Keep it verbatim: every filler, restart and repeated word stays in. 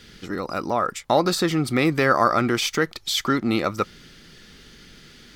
Israel at large. All decisions made there are under strict scrutiny of the